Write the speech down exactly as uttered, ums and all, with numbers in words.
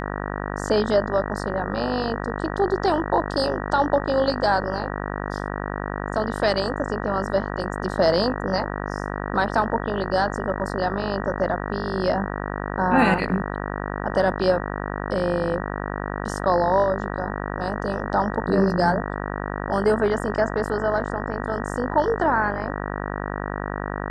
seja do aconselhamento, que tudo tem um pouquinho, tá um pouquinho ligado, né? São diferentes, assim, tem umas vertentes diferentes, né? Mas tá um pouquinho ligado, seja o aconselhamento, a terapia, a, É, a terapia é, psicológica, né? Tem, tá um pouquinho uhum. ligada. Onde eu vejo, assim, que as pessoas, elas estão tentando se encontrar, né?